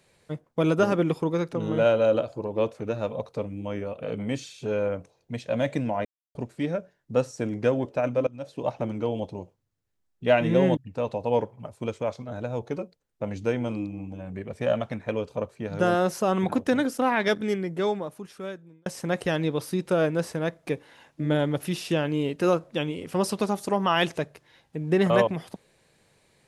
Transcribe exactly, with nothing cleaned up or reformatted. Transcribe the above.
ولا دهب اللي خروجات اكتر من ميه؟ لا لا لا، خروجات في دهب اكتر من ميه. مش مش اماكن معينه تخرج فيها، بس الجو بتاع البلد نفسه احلى من جو مطروح. يعني جو امم. مطروح تعتبر مقفوله شويه عشان اهلها وكده، فمش دايما بيبقى فيها اماكن حلوه يتخرج فيها هو ده ص- انا لما كده كنت وكده. هناك الصراحه عجبني ان الجو مقفول شويه، الناس هناك يعني بسيطه، الناس هناك ما ما فيش يعني تقدر يعني في مصر بتعرف تروح مع عيلتك، الدنيا هناك اه محترمه.